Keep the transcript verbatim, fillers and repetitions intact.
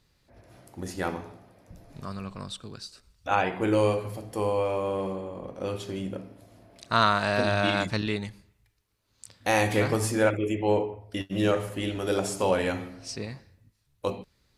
Come si chiama? No, non lo conosco questo. Dai, quello che ha fatto La Dolce Vita. Ah, eh, Fellini. Fellini. Eh, che è Ok. considerato tipo il miglior film della storia. Sì.